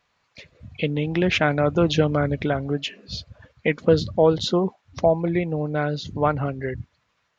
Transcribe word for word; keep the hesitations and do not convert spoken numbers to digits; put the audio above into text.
In English and other Germanic languages, it was also formerly known as one hundred.